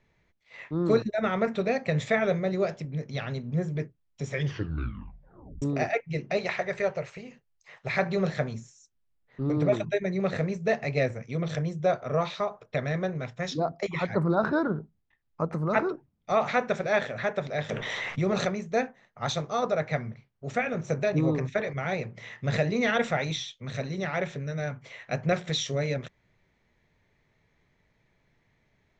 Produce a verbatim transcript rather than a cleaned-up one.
كل امم. اللي انا عملته ده كان فعلا مالي وقتي بن... يعني بنسبه تسعين في المية. امم. ااجل اي حاجه فيها ترفيه لحد يوم الخميس. كنت باخد امم. دايما يوم الخميس ده اجازه، يوم الخميس ده راحه تماما، ما فيهاش لا، اي حتى في حاجه. الاخر، حتى في حتى الاخر. اه حتى في الاخر حتى في الاخر يوم الخميس ده عشان اقدر اكمل. وفعلا صدقني هو كان امم. فارق معايا، مخليني عارف اعيش، مخليني عارف ان انا اتنفس شويه.